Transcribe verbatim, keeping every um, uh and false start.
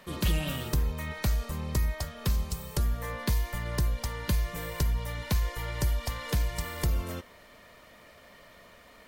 이 게임